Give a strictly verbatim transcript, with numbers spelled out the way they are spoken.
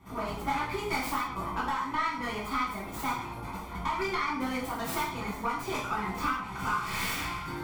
waves that repeat their cycle about nine billion times every second. Every nine billionth of a second is one tick on an atomic clock.